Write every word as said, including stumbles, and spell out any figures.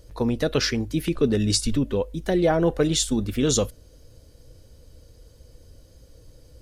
Comitato scientifico dell'Istituto Italiano per gli Studi Filosofici